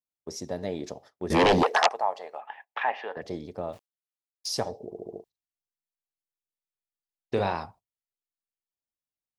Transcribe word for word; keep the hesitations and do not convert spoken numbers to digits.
戏的那一种，我觉得也达不到这个拍摄的这一个效果，对吧？